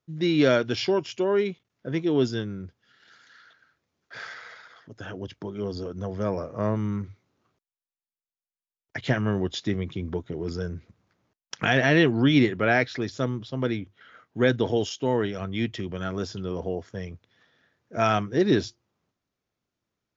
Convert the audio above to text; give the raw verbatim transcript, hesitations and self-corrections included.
the uh, the short story. I think it was in what the hell? Which book? It was a novella. Um, I can't remember which Stephen King book it was in. I, I didn't read it, but actually, some somebody read the whole story on YouTube, and I listened to the whole thing. Um, it is